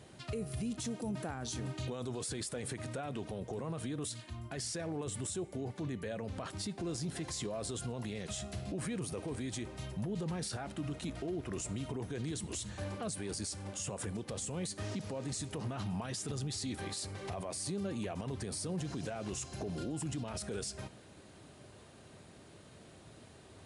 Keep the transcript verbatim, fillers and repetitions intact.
Evite o contágio. Quando você está infectado com o coronavírus, as células do seu corpo liberam partículas infecciosas no ambiente. O vírus da Covid muda mais rápido do que outros micro-organismos. Às vezes, sofrem mutações e podem se tornar mais transmissíveis. A vacina e a manutenção de cuidados, como o uso de máscaras,